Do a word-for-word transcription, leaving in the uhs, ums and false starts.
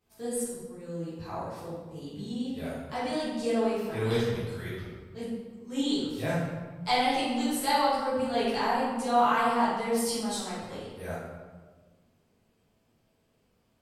this really powerful baby, yeah. I'd be like, get away from me. Get away from me, creep. Like, leave. Yeah. And I think Luke Skywalker would be like, I don't, I have, there's too much on my plate. Yeah.